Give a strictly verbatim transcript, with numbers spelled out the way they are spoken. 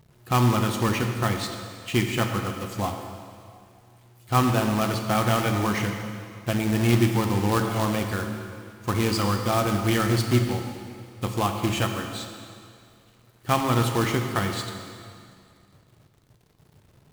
Come, let us worship Christ, chief shepherd of the flock. Come then, let us bow down and worship, bending the knee before the Lord our Maker, for he is our God and we are his people, the flock he shepherds. Come, let us worship Christ.